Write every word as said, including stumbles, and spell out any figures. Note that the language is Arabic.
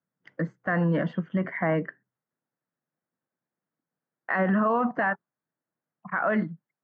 استني اشوف لك حاجة. اللي هو بتاع، هقول